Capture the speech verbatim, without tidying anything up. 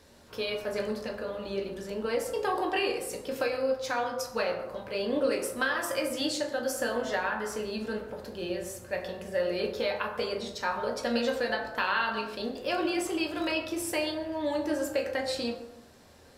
porque fazia muito tempo que eu não lia livros em inglês, então eu comprei esse, que foi o Charlotte's Web. Comprei em inglês, mas existe a tradução já desse livro no português, pra quem quiser ler, que é A Teia de Charlotte. Também já foi adaptado, enfim. Eu li esse livro meio que sem muitas expectativas.